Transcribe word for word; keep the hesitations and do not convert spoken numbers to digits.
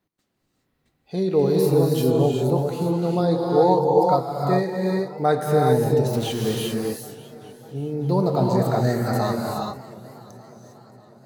ヘイロー エスよんじゅう の付属品のマイクを使ってマイク性能のテスト中です。どんな感じですかね、皆さん。